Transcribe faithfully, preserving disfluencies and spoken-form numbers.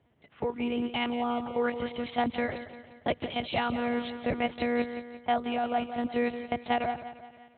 For reading analog or resistor sensors, like potentiometers, thermistors, L D R light sensors, et cetera.